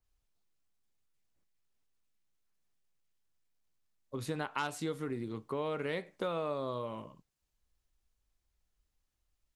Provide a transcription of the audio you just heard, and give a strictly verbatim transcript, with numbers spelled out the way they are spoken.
Opción A, ácido fluorhídrico. Correcto.